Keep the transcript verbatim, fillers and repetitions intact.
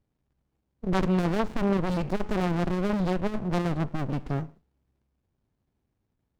Bernabé fou mobilitzat a la darrera lleva de la República.